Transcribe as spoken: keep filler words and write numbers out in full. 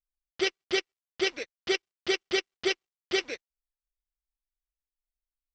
Kick, kick, kick it, kick, kick, kick, kick, kick it.